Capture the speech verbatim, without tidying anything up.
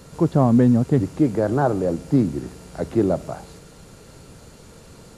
cochabambeño, ¿a qué? ¿De qué ganarle al Tigre aquí en La Paz?